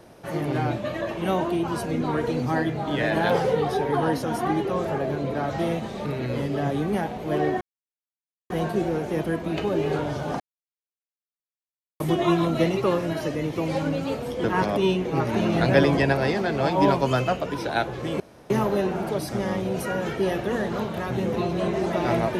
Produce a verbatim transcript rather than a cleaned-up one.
And, uh, you know, Katie's been working hard. Yeah. Sa rehearsals dito, talagang grabe. Mm. And uh, yun nga, well, thank you to the theater people. Uh, abot din yung ganito, yung sa ganitong acting. acting mm. Ang galing niya na ngayon, ano? Hindi lang kumanta, pati sa acting. Yeah, well, because nga yung sa theater, no? Grabe yung training.